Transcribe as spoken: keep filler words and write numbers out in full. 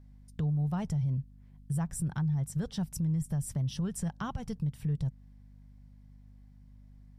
Domo weiterhin. Sachsen-Anhalts Wirtschaftsminister Sven Schulze arbeitet mit Flöter